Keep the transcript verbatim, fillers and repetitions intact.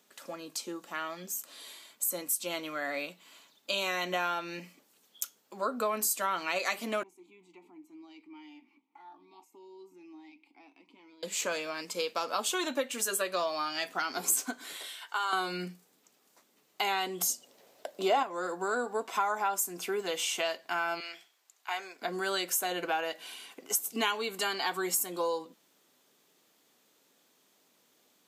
twenty-two pounds since January, and um, we're going strong. I, I can notice a huge difference in like my arm muscles, and like I, I can't really show you on tape. I'll, I'll show you the pictures as I go along, I promise. um, and yeah, we're we're we're powerhousing through this shit. Um, I'm I'm really excited about it. Now we've done every single